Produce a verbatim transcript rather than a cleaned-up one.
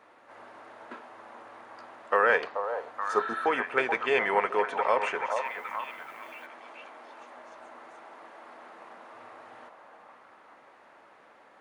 Alright, so before you play the game, you want to go to the options.